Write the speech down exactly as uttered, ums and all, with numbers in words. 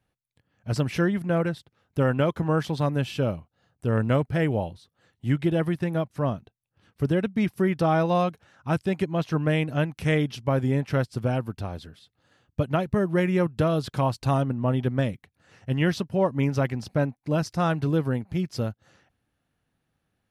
As I'm sure you've noticed, there are no commercials on this show. There are no paywalls. You get everything up front. For there to be free dialogue, I think it must remain uncaged by the interests of advertisers. But Nightbird Radio does cost time and money to make, and your support means I can spend less time delivering pizza